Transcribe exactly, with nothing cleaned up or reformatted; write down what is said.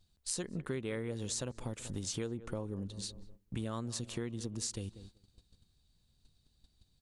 Certain grid areas are set apart for these yearly pilgrimages, beyond the securities of the state.